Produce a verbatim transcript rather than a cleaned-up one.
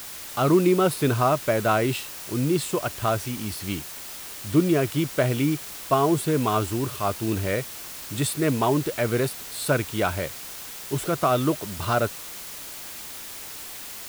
अरुणिमा सिन्हा पैदाइश उन्नीस सौ अट्ठासी ईस्वी, दुनिया की पहली पाँव से माज़ूर खातून है जिसने माउंट एवरेस्ट सर किया है। उसका ताल्लुक़ भारत